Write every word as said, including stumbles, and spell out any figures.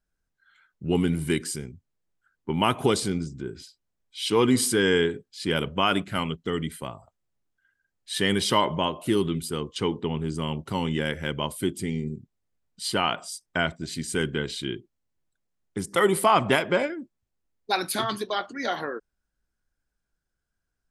woman vixen. But my question is this. Shorty said she had a body count of thirty-five. Shannon Sharpe about killed himself, choked on his um cognac, had about fifteen shots after she said that shit. Is thirty-five that bad? A lot of times about three, I heard.